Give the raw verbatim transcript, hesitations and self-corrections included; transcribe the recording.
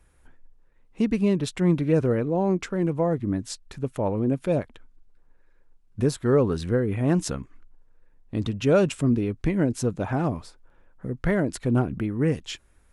He began to string together a long train of arguments to the following effect. This girl is very handsome, and to judge from the appearance of the house, her parents cannot be rich.